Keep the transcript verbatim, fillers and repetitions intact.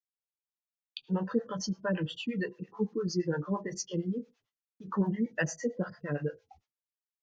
L'entrée principale au sud est composée d'un grand escalier qui conduit à sept arcades.